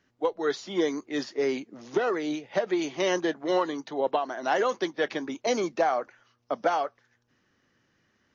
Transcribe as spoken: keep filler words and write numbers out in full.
what we're seeing is a very heavy-handed warning to Obama. And I don't think there can be any doubt about